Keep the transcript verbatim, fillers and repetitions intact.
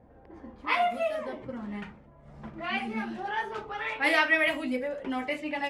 बहुत पुराना है। गाइस हम थोड़ा सा ऊपर आए। भाई आपने मेरे हुलिये पे नोटिस नहीं करना।